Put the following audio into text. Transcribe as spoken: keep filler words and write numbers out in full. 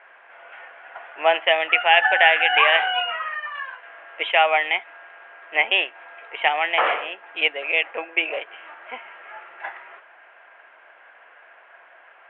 One seventy five का target दिया है पेशावर ने, नहीं पेशावर ने नहीं, ये देखिए टूक भी गई।